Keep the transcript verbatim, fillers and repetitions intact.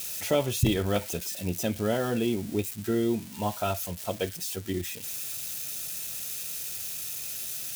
Controversy erupted and he temporarily withdrew Mocha from public distribution.